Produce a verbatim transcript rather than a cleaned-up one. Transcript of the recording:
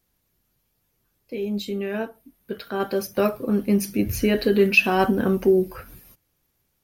Der Ingenieur betrat das Dock und inspizierte den Schaden am Bug.